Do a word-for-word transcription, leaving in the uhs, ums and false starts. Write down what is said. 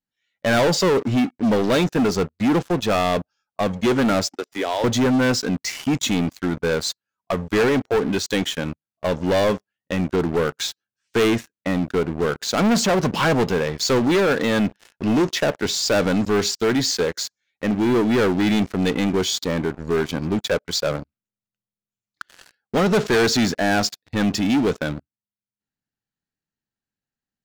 And also, he Melanchthon does a beautiful job of giving us the theology in this and teaching through this a very important distinction of love and good works, faith and good works. So I'm going to start with the Bible today. So we are in Luke chapter seven, verse thirty-six, and we are, we are reading from the English Standard Version, Luke chapter seven. One of the Pharisees asked him to eat with him.